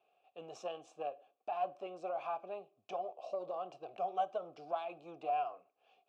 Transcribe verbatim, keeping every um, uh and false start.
in the sense that bad things that are happening, don't hold on to them. Don't let them drag you down.